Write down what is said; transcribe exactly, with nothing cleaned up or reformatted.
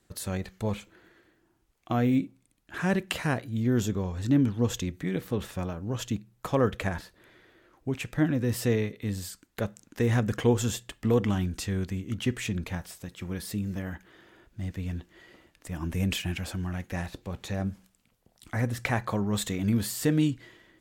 outside, but I had a cat years ago. His name is Rusty, beautiful fella, rusty coloured cat, which apparently they say is got they have the closest bloodline to the Egyptian cats that you would have seen there, maybe in the on the internet or somewhere like that. But um, I had this cat called Rusty, and he was semi